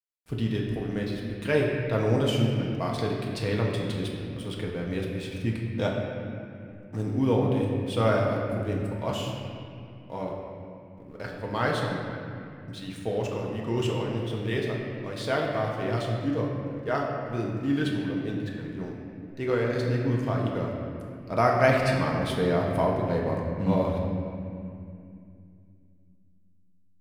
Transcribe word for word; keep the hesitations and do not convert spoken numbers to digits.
Fordi det er et problematisk begreb. Der er nogen, der synes, man bare slet ikke kan tale om tantrisme, og så skal det være mere specifik. Ja. Men udover det, så er det et problem for os. Og altså for mig som sige, forsker i gåseøjne, som læser, og især bare for jer som lytter, jeg ved en lille smule om indisk religion. Det går jeg næsten ikke ud fra, at I gør. Og der er rigtig mange svære fagbegreber. Mm. Og